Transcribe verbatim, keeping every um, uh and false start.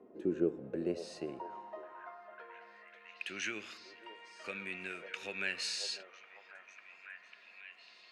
toujours blessé, toujours comme une promesse